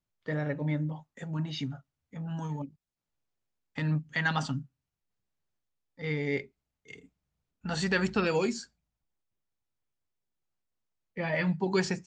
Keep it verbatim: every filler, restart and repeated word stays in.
Te la recomiendo. Es buenísima. Es muy buena. En, en Amazon. Eh, eh, no sé si te has visto The Voice. Eh, Es un poco ese,